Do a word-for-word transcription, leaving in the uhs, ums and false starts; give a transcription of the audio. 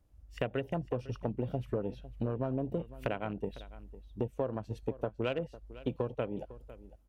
Se aprecian por sus complejas flores, normalmente fragantes, de formas espectaculares y corta vida.